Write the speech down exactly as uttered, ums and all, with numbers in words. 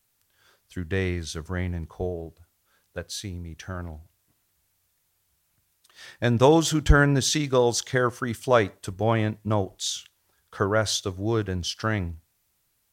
through days of rain and cold that seem eternal. And those who turn the seagull's carefree flight to buoyant notes, caressed of wood and string,